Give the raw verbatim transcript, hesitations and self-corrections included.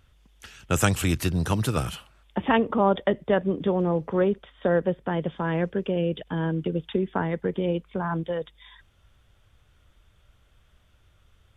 Now, thankfully, it didn't come to that. Thank God it didn't, Donal. Great service by the fire brigade. Um, there was two fire brigades landed.